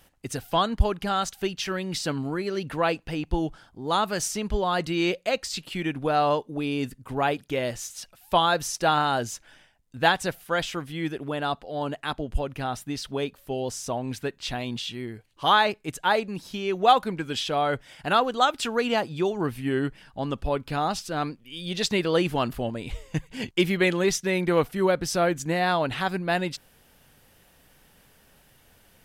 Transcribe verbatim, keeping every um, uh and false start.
It's a fun podcast featuring some really great people. Love a simple idea executed well with great guests. Five stars. That's a fresh review that went up on Apple Podcasts this week for Songs That Changed You. Hi, it's Aidan here. Welcome to the show. And I would love to read out your review on the podcast. Um, you just need to leave one for me. If you've been listening to a few episodes now and haven't managed